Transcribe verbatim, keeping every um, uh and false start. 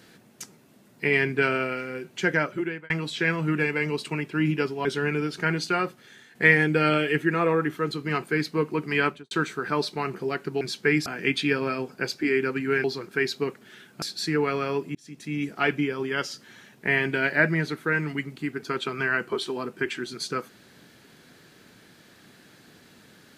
And uh, check out Who Dave Angles' channel, Who Dave Angles twenty-three. He does a lot into this kind of stuff. And uh, if you're not already friends with me on Facebook, look me up. Just search for Hellspawn Collectible in space, uh, H E L L S P A W N on Facebook, C O L L E C T I B L E S. And uh, add me as a friend, and we can keep in touch on there. I post a lot of pictures and stuff.